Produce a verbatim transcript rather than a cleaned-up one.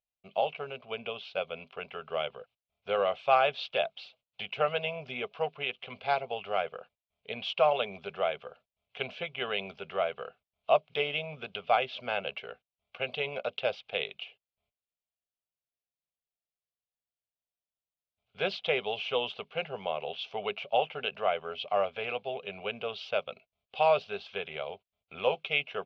an alternate Windows seven printer driver. There are five steps: determining the appropriate compatible driver, installing the driver, configuring the driver, updating the device manager, printing a test page. This table shows the printer models for which alternate drivers are available in Windows seven. Pause this video, locate your